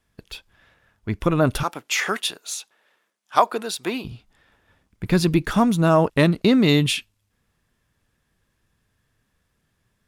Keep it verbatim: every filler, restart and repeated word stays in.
We put it on top of churches. How could this be? Because it becomes now an image